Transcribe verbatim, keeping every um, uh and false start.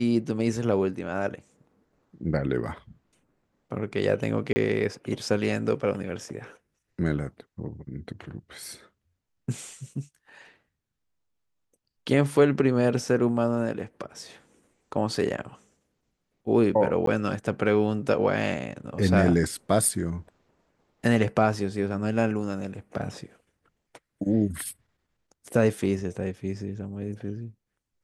Y tú me dices la última, dale. Dale, va. Porque ya tengo que s- ir saliendo para la universidad. Me late, oh, no te preocupes. ¿Quién fue el primer ser humano en el espacio? ¿Cómo se llama? Uy, Oh, pero bueno, esta pregunta, bueno, o en el sea, espacio. en el espacio, sí, o sea, no en la luna, en el espacio. Uf, Está difícil, está difícil, está muy difícil.